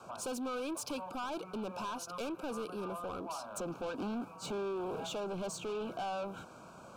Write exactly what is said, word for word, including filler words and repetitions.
says Marines take pride in the past and present uniforms. It's important to show the history of